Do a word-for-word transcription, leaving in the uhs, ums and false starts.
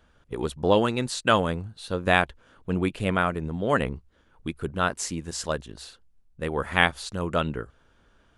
It was blowing and snowing so that when we came out in the morning, we could not see the sledges. They were half snowed under.